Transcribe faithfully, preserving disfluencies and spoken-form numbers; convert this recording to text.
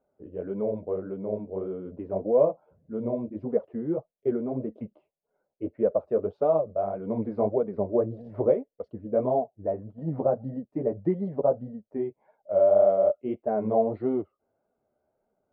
Il y a le nombre, le nombre des envois, le nombre des ouvertures et le nombre des clics. Et puis à partir de ça, ben, le nombre des envois, des envois livrés, parce qu'évidemment, la livrabilité, la délivrabilité euh, est un enjeu